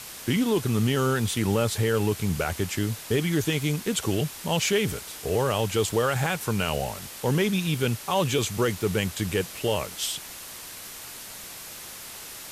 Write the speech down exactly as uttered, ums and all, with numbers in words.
Do you look in the mirror and see less hair looking back at you? Maybe you're thinking, it's cool, I'll shave it. Or I'll just wear a hat from now on. Or maybe even, I'll just break the bank to get plugs.